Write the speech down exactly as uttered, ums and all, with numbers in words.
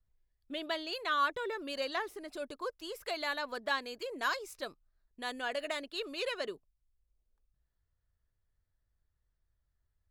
మిమ్మల్ని నా ఆటోలో మీరెళ్ళాల్సిన చోటుకు తీసుకెళ్ళాలా వద్దా అనేది నా ఇష్టం. నన్ను అడగడానికి మీరెవరు?